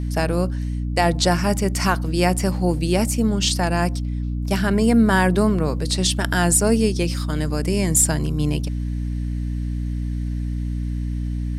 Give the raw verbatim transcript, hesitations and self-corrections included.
رو در جهت تقویت هویتی مشترک که همه مردم رو به چشم اعضای یک خانواده انسانی می‌نگرد.